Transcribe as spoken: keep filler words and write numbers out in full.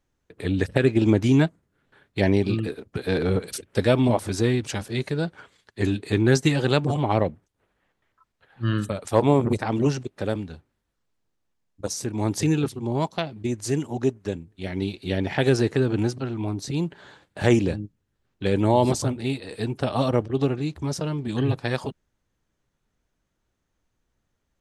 اللي خارج المدينه، يعني ال- مم. آه، في التجمع في زايد مش عارف ايه كده. ال- الناس دي اغلبهم عرب. ف- مم. فهم ما بيتعاملوش بالكلام ده. بس المهندسين اللي في المواقع بيتزنقوا جدا، يعني يعني حاجه زي كده بالنسبه للمهندسين هايله. مم. لان هو مثلا بالظبط. ايه، انت اقرب لودر ليك مثلا بيقول لك هياخد